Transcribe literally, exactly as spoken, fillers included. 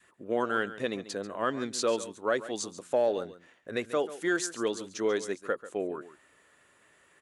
Warner and Pennington armed themselves with rifles of the fallen, and they felt fierce thrills of joy as they crept forward.